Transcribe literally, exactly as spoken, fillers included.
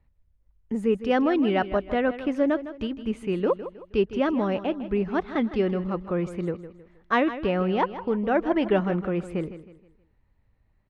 যেতিয়া মই নিৰাপত্তাৰক্ষীজনক টিপ দিছিলোঁ তেতিয়া মই এক বৃহৎ শান্তি অনুভৱ কৰিছিলোঁ আৰু তেওঁ ইয়াক সুন্দৰভাৱে গ্ৰহণ কৰিছিল।